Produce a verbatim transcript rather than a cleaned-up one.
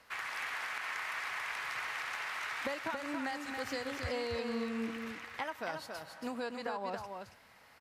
Velkommen, Mads Bruxelles. Øhm, allerførst, nu hørte vi dig også.